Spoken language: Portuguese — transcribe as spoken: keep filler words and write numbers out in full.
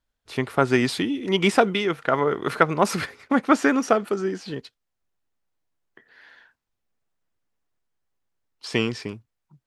Tinha que fazer isso e ninguém sabia. Eu ficava, eu ficava, nossa, como é que você não sabe fazer isso, gente? Sim, sim.